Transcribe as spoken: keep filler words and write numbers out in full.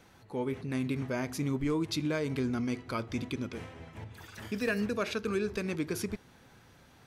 Covid nineteen vaccine ഉപയോഗിച്ചില്ല എങ്കിൽ നമ്മെ കാത്തിരിക്കുന്നത് ഇത് രണ്ട് വർഷത്തിനുള്ളിൽ തന്നെ വികസിപ്പി